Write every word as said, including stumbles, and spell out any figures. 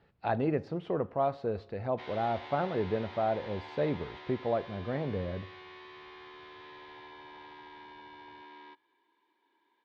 I needed some sort of process to help what I finally identified as savers, people like my granddad.